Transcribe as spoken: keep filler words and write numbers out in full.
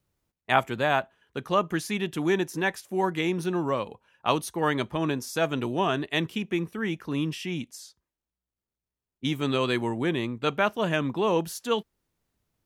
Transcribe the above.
After that, the club proceeded to win its next four games in a row, outscoring opponents seven to one and keeping three clean sheets. Even though they were winning, the Bethlehem Globe still